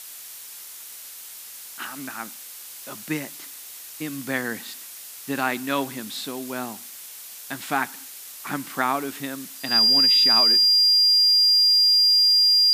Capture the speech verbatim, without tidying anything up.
I'm not a bit embarrassed that I know him so well. In fact, I'm proud of him and I want to shout it